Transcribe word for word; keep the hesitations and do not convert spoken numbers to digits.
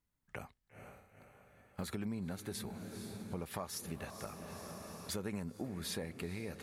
Han skulle minnas det så, hålla fast vid detta, så att ingen osäkerhet